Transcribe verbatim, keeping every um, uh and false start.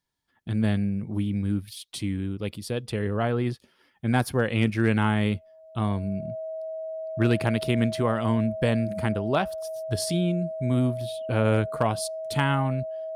And then we moved to, like you said, Terry O'Reilly's. And that's where Andrew and I um, really kind of came into our own. Ben kind of left the scene, moved uh, across town